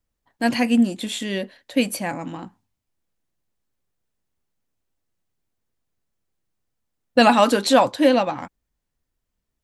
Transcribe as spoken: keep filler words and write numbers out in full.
那他给你就是退钱了吗？等了好久，至少退了吧？